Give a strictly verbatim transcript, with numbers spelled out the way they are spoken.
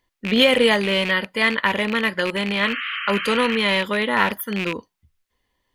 Bi herrialdeen artean harremanak daudenean autonomia egoera hartzen du.